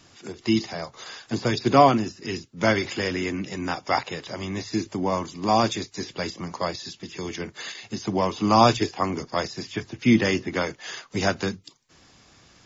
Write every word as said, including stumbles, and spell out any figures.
of detail. And so Sudan is, is very clearly in, in that bracket. I mean, this is the world's largest displacement crisis for children. It's the world's largest hunger crisis. Just a few days ago, we had the